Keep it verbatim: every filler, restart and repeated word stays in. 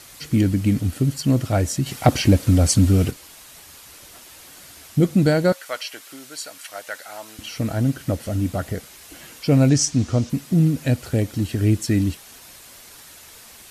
Spielbeginn um fünfzehn Uhr dreißig abschleppen lassen würde. Mückenberger quatschte Köbis am Freitagabend schon einen Knopf an die Backe. Journalisten konnten unerträglich redselig